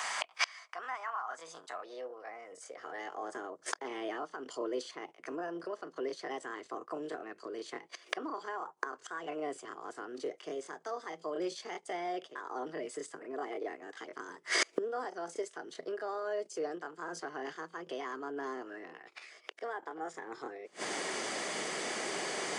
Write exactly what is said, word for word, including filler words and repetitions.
咁啊，因為我之前做醫護嗰陣時候咧，我就誒、呃、有一份 police check，咁咧嗰份 police check 咧就係 for 工作嘅 police check。咁我喺度 apply 緊嘅時候，我就諗住其實都係 police check 啫，其實我諗佢哋 system 應該都係一樣嘅睇法。咁都係個 system 出，應該照樣等翻上去，慳翻幾廿蚊啦咁樣樣。咁啊等咗上去。